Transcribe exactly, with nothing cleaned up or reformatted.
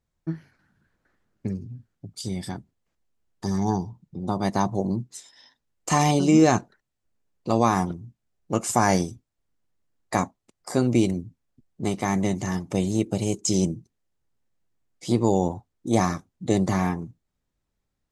อืมโอเคครับอ่าต่อไปตาผมถ้าให้อือฮึเลือกระหว่างรถไฟกับเครื่องบินในการเดินทางไปที่ประเทศจีนพี่โบอยากเดินทาง